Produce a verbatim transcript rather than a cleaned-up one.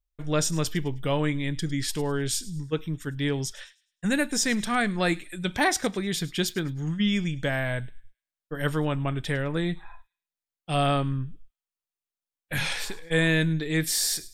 less and less people going into these stores looking for deals. And then at the same time, like, the past couple of years have just been really bad for everyone monetarily. Um, and it's